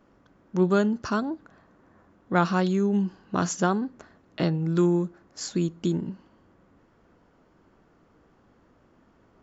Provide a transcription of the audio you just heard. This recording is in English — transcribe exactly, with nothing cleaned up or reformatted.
Ruben Pang Rahayu Mahzam and Lu Suitin